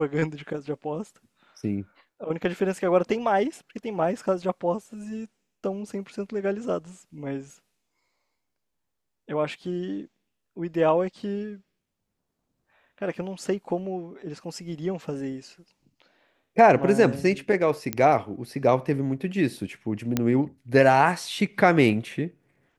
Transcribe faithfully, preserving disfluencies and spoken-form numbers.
propaganda de casa de aposta. Sim. A única diferença é que agora tem mais, porque tem mais casas de apostas e estão cem por cento legalizadas. Mas eu acho que o ideal é que... Cara, que eu não sei como eles conseguiriam fazer isso. Cara, por exemplo, se a gente Mas... pegar o cigarro, o cigarro teve muito disso. Tipo, diminuiu drasticamente